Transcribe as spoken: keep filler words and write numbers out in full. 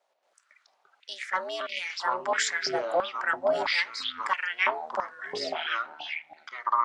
I famílies amb bosses de conill buides carregant pomes.